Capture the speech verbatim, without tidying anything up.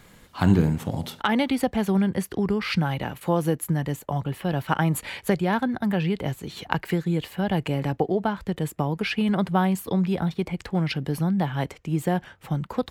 Handeln vor Ort. Eine dieser Personen ist Udo Schneider, Vorsitzender des Orgelfördervereins. Seit Jahren engagiert er sich, akquiriert Fördergelder, beobachtet das Baugeschehen und weiß um die architektonische Besonderheit dieser von Kurt